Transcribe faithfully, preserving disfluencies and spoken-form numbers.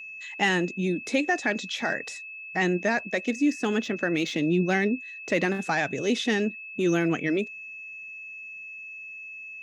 And you take that time to chart, and that, that gives you so much information. You learn to identify ovulation. You learn what your